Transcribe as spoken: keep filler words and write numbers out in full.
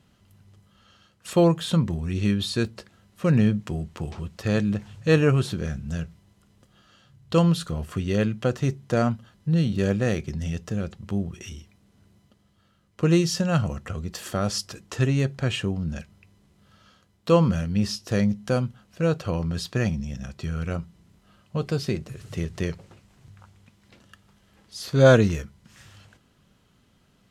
Folk som bor i huset får nu bo på hotell eller hos vänner. De ska få hjälp att hitta nya lägenheter att bo i. Poliserna har tagit fast tre personer. De är misstänkta för att ha med sprängningen att göra. Åtta sidor T T. Sverige.